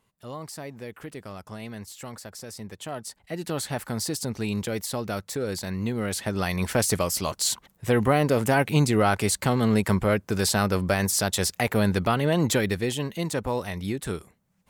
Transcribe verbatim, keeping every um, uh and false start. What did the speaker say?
Alongside their critical acclaim and strong success in the charts, Editors have consistently enjoyed sold-out tours and numerous headlining festival slots. Their brand of dark indie rock is commonly compared to the sound of bands such as Echo and the Bunnymen, Joy Division, Interpol and U two.